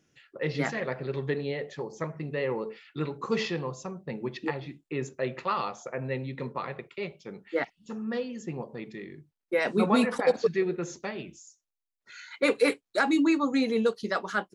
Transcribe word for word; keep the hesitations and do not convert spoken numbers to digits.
as you yeah. say, like a little vignette or something there, or a little cushion or something, which yeah. as you, is a class, and then you can buy the kit. And yeah. it's amazing what they do. Yeah, we, I wonder we if that's to do with the space. It, it, I mean, we were really lucky that we had